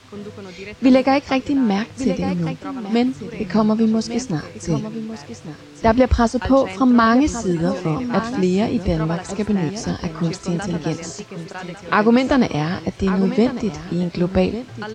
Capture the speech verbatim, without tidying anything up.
Vi lægger ikke rigtig mærke til det endnu, men det kommer vi måske snart til. Der bliver presset på fra mange sider for, at flere i Danmark skal benytte sig af kunstig intelligens. Argumenterne er, at det er nødvendigt i en global